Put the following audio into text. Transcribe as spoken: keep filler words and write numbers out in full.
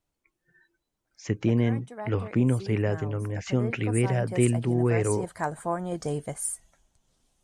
Se tienen los vinos de la denominación Ribera del Duero.